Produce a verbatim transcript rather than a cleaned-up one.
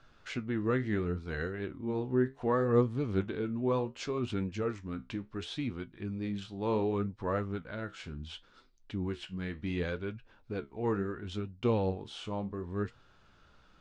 should be regular there, it will require a vivid and well-chosen judgment to perceive it in these low and private actions, to which may be added that order is a dull, sombre virtue.